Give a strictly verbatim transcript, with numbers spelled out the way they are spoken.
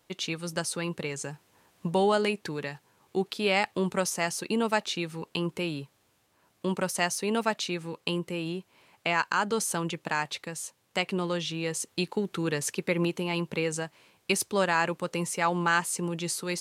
objetivos da sua empresa. Boa leitura. O que é um processo inovativo em T I? Um processo inovativo em T I é a adoção de práticas, tecnologias e culturas que permitem à empresa explorar o potencial máximo de sua